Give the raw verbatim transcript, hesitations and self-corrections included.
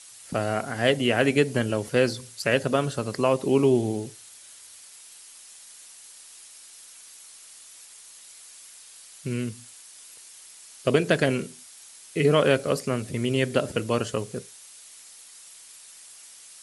فعادي عادي جدا لو فازوا ساعتها بقى مش هتطلعوا تقولوا. مم. طب انت كان ايه رأيك اصلا في مين يبدأ في البرشا وكده؟